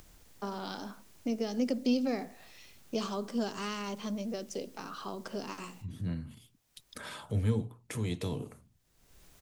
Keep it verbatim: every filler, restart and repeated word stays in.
呃，那个那个 beaver 也好可爱，它那个嘴巴好可爱。嗯，我没有注意到